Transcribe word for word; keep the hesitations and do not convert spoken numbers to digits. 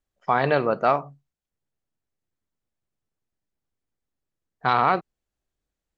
Final बताओ। हाँ हाँ।